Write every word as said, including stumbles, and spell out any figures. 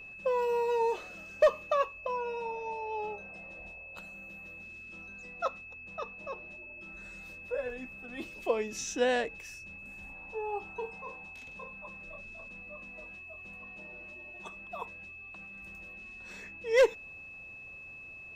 thirty-three point six. Yeah.